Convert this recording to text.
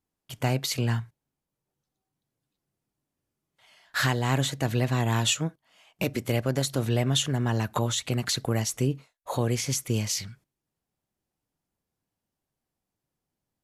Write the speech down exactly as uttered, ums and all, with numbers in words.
Κοιτάει ψηλά. Χαλάρωσε τα βλέμμαρά σου, επιτρέποντας το βλέμμα σου να μαλακώσει και να ξεκουραστεί χωρίς εστίαση.